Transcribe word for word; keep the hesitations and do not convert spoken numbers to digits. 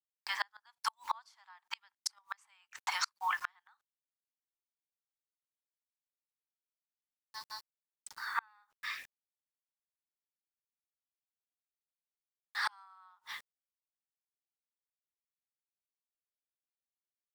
के साथ, मतलब तुम बहुत शरारती बच्चों में से एक थे स्कूल में, है ना? हाँ हाँ